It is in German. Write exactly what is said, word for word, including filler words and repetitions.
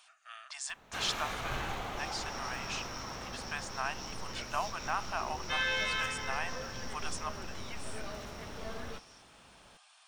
die siebte Staffel Next Generation Deep Space Nine lief und ich glaube nachher auch nach Deep Space Nine, wo das noch lief,